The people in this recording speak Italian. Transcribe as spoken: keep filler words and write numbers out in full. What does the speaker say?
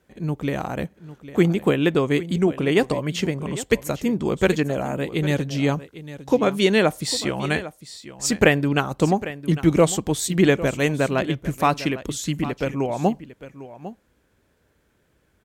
nucleare, nucleare. Quindi quelle dove Quindi i nuclei dove atomici nuclei vengono spezzati in due per generare due energia. Per generare Come avviene la fissione? Avviene la fissione? Si prende un atomo, prende un il più grosso possibile per renderla il più facile possibile per l'uomo,